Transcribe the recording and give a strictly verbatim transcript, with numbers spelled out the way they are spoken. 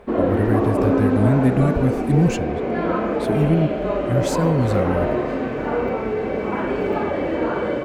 Whatever it is that they're doing, they do it with emotions. So even yourselves are